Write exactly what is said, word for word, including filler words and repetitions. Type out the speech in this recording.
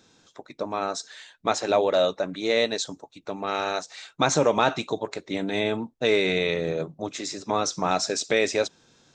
un poquito más, más elaborado también, es un poquito más, más aromático porque tiene eh, muchísimas más especias.